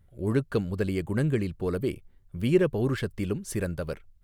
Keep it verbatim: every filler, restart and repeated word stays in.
ஒழுக்கம் முதலிய குணங்களில் போலவே வீர பௌருஷத்திலும் சிறந்தவர்.